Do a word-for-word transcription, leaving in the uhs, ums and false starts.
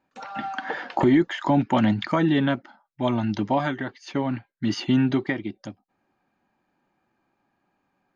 Kui üks komponent kallineb, vallandub ahelreaktsioon, mis hindu kergitab.